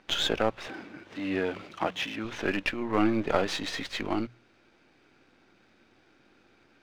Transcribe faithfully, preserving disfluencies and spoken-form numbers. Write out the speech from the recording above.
to set up the uh, R T U thirty-two running the I C sixty-one.